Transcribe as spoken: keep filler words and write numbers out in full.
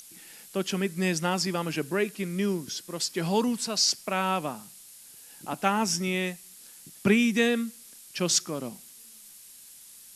To, čo my dnes nazývame, že breaking news, proste horúca správa. A tá znie, prídem čoskoro.